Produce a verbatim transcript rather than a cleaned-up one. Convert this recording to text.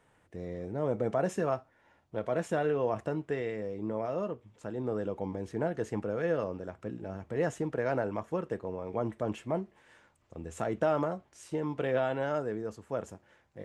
Este, no, me, me parece va, me parece algo bastante innovador, saliendo de lo convencional que siempre veo, donde las, pel- las peleas siempre gana el más fuerte, como en One Punch Man, donde Saitama siempre gana debido a su fuerza.